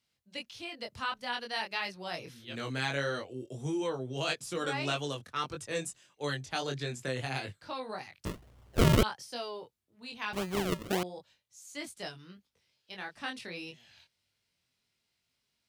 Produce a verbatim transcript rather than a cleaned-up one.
the kid that popped out of that guy's wife. Yep. No matter who or what sort right? of level of competence or intelligence they had. Correct. Uh, so we have a really cool system in our country